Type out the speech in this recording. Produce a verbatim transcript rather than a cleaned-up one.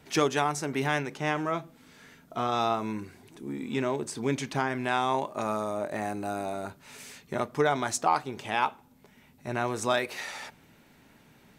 Joe Johnson behind the camera. Um, you know, it's winter time now, uh, and uh, you know, I put on my stocking cap, and I was like,